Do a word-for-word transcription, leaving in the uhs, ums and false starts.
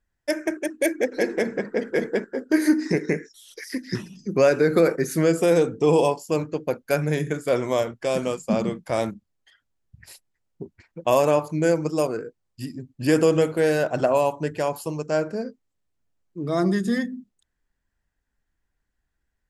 वह देखो, इसमें से दो ऑप्शन तो पक्का नहीं है, सलमान खान और शाहरुख खान। और आपने मतलब ये ये दोनों के अलावा आपने क्या ऑप्शन बताए थे? गांधी जी।